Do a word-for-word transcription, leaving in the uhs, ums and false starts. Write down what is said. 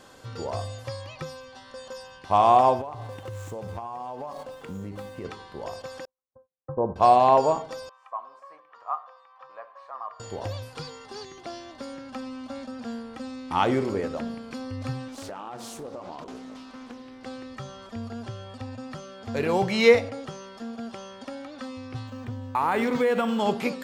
ഭാവ സ്വഭാവ നിത്യത്വ സ്വഭാവ സംസിദ്ധ ലക്ഷണത്വ. ആയുർവേദം ശാശ്വതമാകുന്നു. രോഗിയെ ആയുർവേദം നോക്കി